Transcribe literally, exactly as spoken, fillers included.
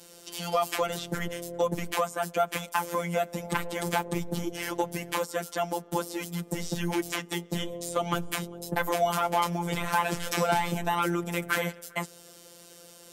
You are for the street, or because I'm dropping afro, you think I can rap it, or because you're jumbo pussy, you think she would take the key. So much, everyone have on moving the hottest, but I ain't down looking at crib.